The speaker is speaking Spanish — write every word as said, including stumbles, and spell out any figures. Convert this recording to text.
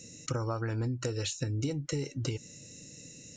Probablemente descendiente de